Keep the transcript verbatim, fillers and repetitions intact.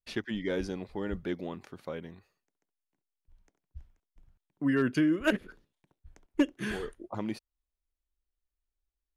Ship are you guys in? We're in a big one for fighting. We are too. How many?